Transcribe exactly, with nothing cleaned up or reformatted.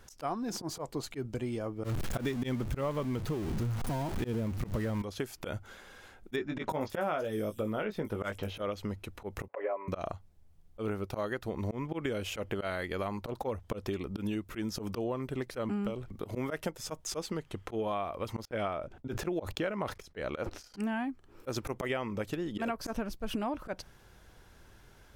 Stanley som satt och skrev brev. Ja, det, det är en beprövad metod. Ja. Det är en propagandasyfte. Det, det, det konstiga här är ju att Daenerys inte verkar köra så mycket på propaganda överhuvudtaget. Hon, hon borde ju ha kört iväg ett antal korpar till The New Prince of Dorne till exempel. Mm. Hon verkar inte satsa så mycket på, vad ska man säga, det tråkigare maktspelet. Nej. Alltså propagandakriget. Men också att hennes personal skött